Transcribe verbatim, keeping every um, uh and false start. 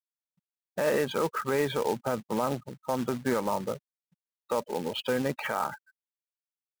Er is ook gewezen op het belang van de buurlanden. Dat ondersteun ik graag.